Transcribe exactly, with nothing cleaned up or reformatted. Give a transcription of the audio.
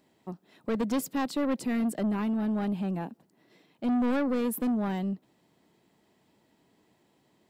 where the dispatcher returns a nine one one hang-up. In more ways than one,